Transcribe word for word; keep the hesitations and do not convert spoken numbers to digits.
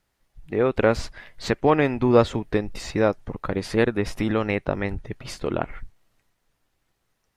De otras, se pone en duda su autenticidad por carecer de estilo netamente epistolar.